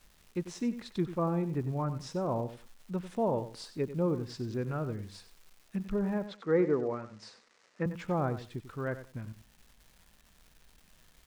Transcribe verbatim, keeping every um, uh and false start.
It seeks to find in oneself the faults it notices in others, and perhaps greater ones, and tries to correct them.